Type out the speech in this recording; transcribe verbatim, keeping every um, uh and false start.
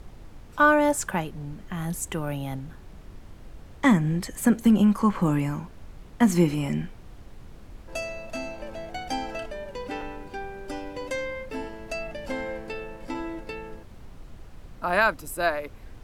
R S Creighton as Dorian. And something incorporeal as Vivian. I have to say,